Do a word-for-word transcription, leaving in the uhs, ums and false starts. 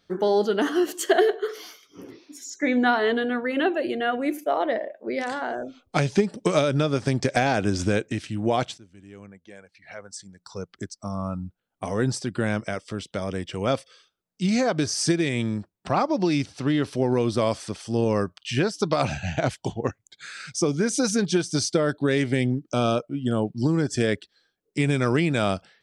bold enough to scream that in an arena, but you know, we've thought it. We have. I think uh, another thing to add is that if you watch the video, and again, if you haven't seen the clip, it's on our Instagram at First Ballot H O F. Ehab is sitting probably three or four rows off the floor, just about half court. So this isn't just a stark raving, uh, you know, lunatic in an arena.